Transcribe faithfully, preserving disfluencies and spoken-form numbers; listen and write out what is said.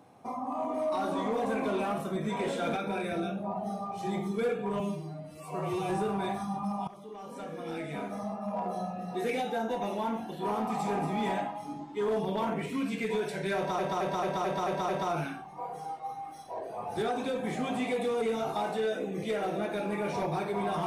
आज युवा जन कल्याण समिति के शाखा कार्यालय श्री कुबेरपुरम फर्टिलाइजर में हर्षोल्लास मनाया गया। जैसे कि आप जानते हैं भगवान परशुराम जी चिरंजीवी है एवं भगवान विष्णु जी के जो छठे अवतार अवतार हैं। देवादिदेव विष्णु जी के जो आज उनकी आराधना करने का सौभाग्य मिला।